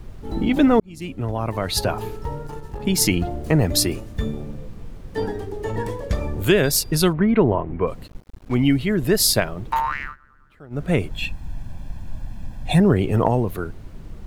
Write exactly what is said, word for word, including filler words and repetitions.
even though he's eaten a lot of our stuff. P C and M C. This is a read-along book. When you hear this sound, turn the page. Henry and Oliver